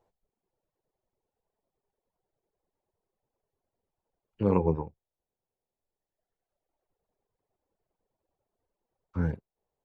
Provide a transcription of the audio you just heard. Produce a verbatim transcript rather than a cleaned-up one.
なるほど。はい。